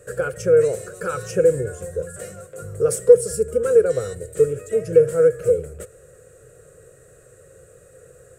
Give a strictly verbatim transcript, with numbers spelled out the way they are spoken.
Carcere rock, carcere musica. La scorsa settimana eravamo con il pugile Hurricane.